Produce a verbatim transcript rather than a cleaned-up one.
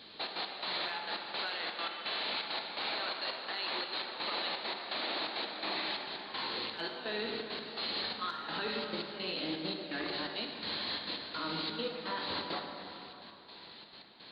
Food, I hope you can see and hear me okay. Um, to get that